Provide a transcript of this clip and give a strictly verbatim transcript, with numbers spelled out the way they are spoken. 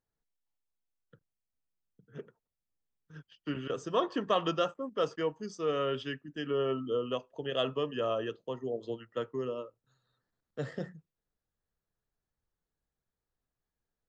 Je te jure. C'est marrant que tu me parles de Daft Punk parce qu'en plus, euh, j'ai écouté le, le- leur premier album il y a, il y a trois jours en faisant du placo là.